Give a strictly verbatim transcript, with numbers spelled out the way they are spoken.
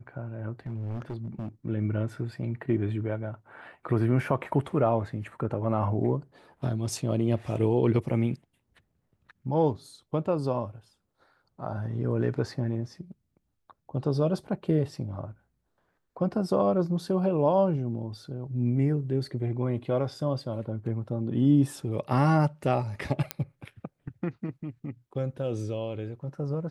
Cara, eu tenho muitas hum, lembranças assim, incríveis de B H. Inclusive um choque cultural, assim, tipo, que eu tava na rua, aí uma senhorinha parou, olhou pra mim, moço, quantas horas? Aí eu olhei pra senhorinha assim, quantas horas pra quê, senhora? Quantas horas no seu relógio, moço? Eu, meu Deus, que vergonha, que horas são? A senhora tá me perguntando isso. Eu, ah, tá, cara. Quantas horas? Eu, Quantas horas